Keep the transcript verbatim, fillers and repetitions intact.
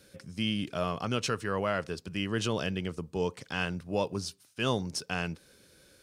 The uh, I'm not sure if you're aware of this, but the original ending of the book and what was filmed and